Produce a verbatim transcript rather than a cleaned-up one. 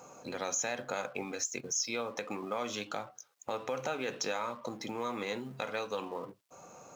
recerca i investigació tecnològica el porta a viatjar contínuament arreu del món.